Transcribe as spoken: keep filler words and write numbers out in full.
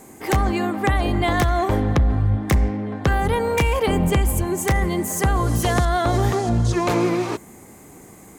Call you right now, but I need a distance and it's so dumb.